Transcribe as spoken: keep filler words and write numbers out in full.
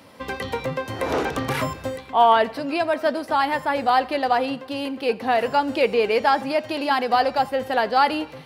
और चुंगी अमर सदू साया साहिवाल के लवाही के इनके घर गम के डेरे ताजियत के लिए आने वालों का सिलसिला जारी।